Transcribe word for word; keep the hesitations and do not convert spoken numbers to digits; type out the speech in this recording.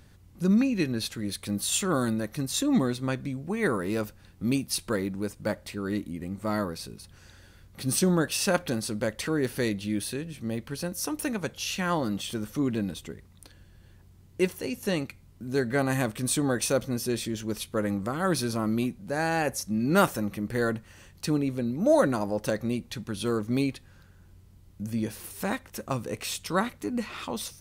The meat industry is concerned that consumers might be wary of meat sprayed with bacteria-eating viruses. Consumer acceptance of bacteriophage usage may present something of a challenge to the food industry. If they think they're going to have consumer acceptance issues with spreading viruses on meat, that's nothing compared to an even more novel technique to preserve meat: the effect of extracted house